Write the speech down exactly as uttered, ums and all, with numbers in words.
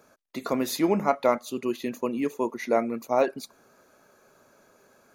Die Kommission hat dazu durch den von ihr vorgeschlagenen Verhaltenskodex